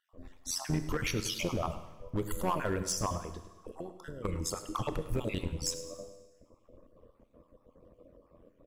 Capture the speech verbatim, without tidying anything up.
Semi-precious sugar, with fire inside, all cones and copper veins.